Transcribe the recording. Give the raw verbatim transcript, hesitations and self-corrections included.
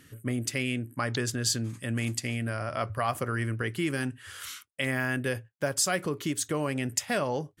maintain my business and, and maintain a, a profit or even break even. And that cycle keeps going until